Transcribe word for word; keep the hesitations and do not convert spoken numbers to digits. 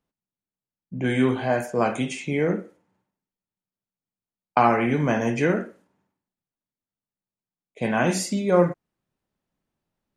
Do you have luggage here? Are you manager? Can I see your